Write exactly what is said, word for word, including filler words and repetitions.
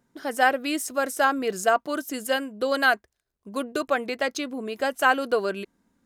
दोन हजार वीस वर्सा मिर्झापूर सीझन दोन त गुड्डू पंडिताची भुमिका चालू दवरली.